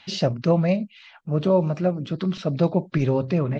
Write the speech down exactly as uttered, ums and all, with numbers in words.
शब्दों में वो जो मतलब जो तुम शब्दों को पिरोते हो ना